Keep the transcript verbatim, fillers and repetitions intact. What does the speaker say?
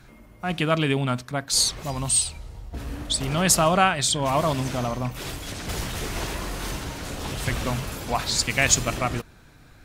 Hay que darle de una, cracks. Vámonos. Si no es ahora, eso ahora o nunca, la verdad. Perfecto. Buah, es que cae súper rápido.